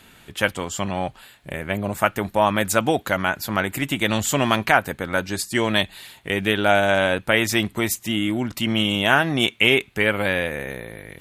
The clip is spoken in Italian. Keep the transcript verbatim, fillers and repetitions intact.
certo sono, eh, vengono fatte un po' a mezza bocca, ma insomma le critiche non sono mancate per la gestione eh, del paese in questi ultimi anni e per eh,